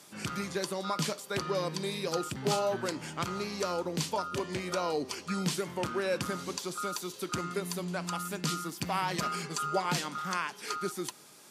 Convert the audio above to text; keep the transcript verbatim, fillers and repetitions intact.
D Js on my cuts, they rub Neosporin. I'm Neo, don't fuck with me though. Use infrared temperature sensors to convince them that my sentence is fire. It's why I'm hot. This is